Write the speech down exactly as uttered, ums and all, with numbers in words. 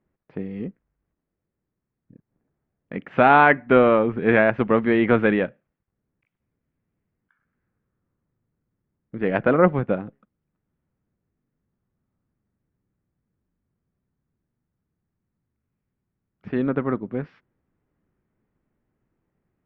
Sí. Exacto. O sea, su propio hijo sería. ¿Llegaste a la respuesta? Sí, no te preocupes.